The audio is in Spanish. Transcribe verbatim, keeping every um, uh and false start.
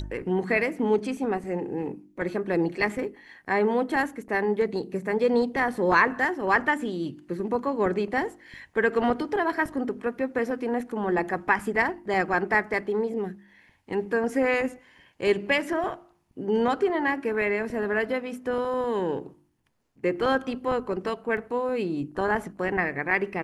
eh, mujeres, muchísimas, en, por ejemplo, en mi clase, hay muchas que están, lleni- que están llenitas o altas, o altas y pues un poco gorditas, pero como tú trabajas con tu propio peso, tienes como la capacidad de aguantarte a ti misma. Entonces, el peso no tiene nada que ver, ¿eh? O sea, de verdad yo he visto de todo tipo, con todo cuerpo y todas se pueden agarrar y